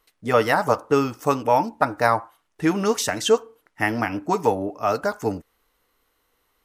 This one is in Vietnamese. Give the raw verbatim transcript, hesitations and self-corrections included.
Do giá vật tư, phân bón tăng cao, thiếu nước sản xuất, hạn mặn cuối vụ ở các vùng